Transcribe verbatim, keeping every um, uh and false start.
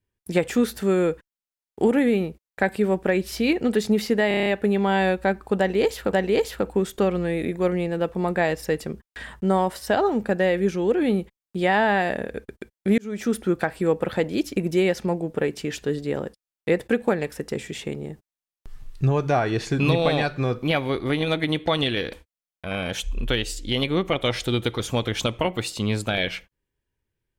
Я чувствую уровень, как его пройти. Ну, то есть не всегда я понимаю, как, куда лезть, куда лезть, в какую сторону. Егор мне иногда помогает с этим. Но в целом, когда я вижу уровень, я вижу и чувствую, как его проходить, и где я смогу пройти, что сделать. И это прикольное, кстати, ощущение. Ну да, если Но... непонятно... Не, вы, вы немного не поняли. Э, что, то есть я не говорю про то, что ты такой смотришь на пропасть и не знаешь,